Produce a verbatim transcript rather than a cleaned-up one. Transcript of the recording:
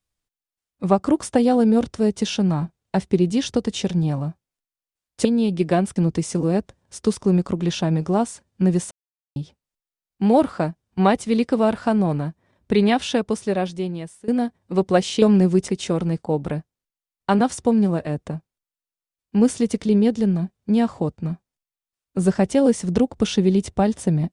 Вокруг стояла мертвая тишина, а впереди что-то чернело. Тени гигантский нутый силуэт с тусклыми кругляшами глаз нависал над ней. Морха, мать великого Арханона, принявшая после рождения сына воплощенный выть черной кобры. Она вспомнила это. Мысли текли медленно, неохотно. Захотелось вдруг пошевелить пальцами,